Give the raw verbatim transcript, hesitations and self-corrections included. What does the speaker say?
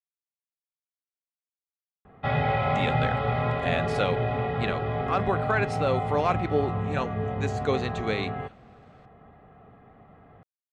idea there. And so, you know, onboard credits, though, for a lot of people, you know, this goes into a